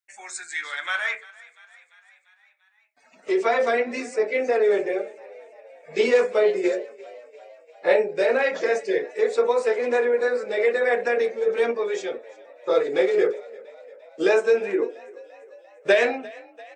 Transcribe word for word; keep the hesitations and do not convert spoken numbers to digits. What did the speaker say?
force is zero. Am I right? If I find the second derivative, df by dx, and then I test it, if suppose second derivative is negative at that equilibrium position, sorry, negative, less than zero, then